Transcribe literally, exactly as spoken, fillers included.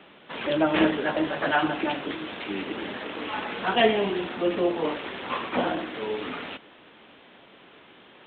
Yung mga laking pasalamat natin. Akin yung bunso ko.